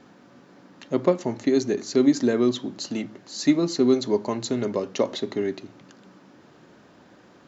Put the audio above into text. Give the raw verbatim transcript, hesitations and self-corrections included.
Apart from fears that service levels would slip, civil servants were concerned about job security